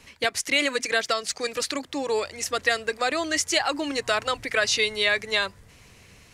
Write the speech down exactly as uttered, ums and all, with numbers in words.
и обстреливать гражданскую инфраструктуру, несмотря на договоренности о гуманитарном прекращении огня.